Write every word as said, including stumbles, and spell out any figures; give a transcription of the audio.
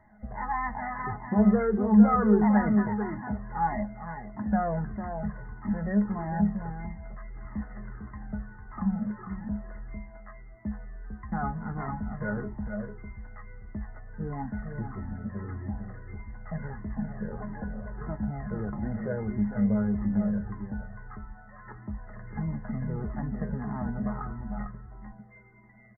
We'll go to the space. Alright, alright. So, so, for this one, oh, okay. Got it, got it. Yeah, yeah. Okay. So the three sides would be combined together. I'm taking it out of the bottom.